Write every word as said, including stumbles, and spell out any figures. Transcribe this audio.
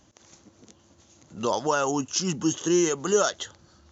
давай учись быстрее блять